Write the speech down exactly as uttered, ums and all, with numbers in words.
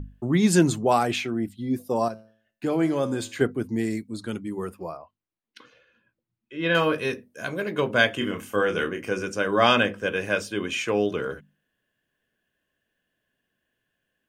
reasons why, Sharif, you thought going on this trip with me was going to be worthwhile? You know, it, I'm going to go back even further because it's ironic that it has to do with shoulder.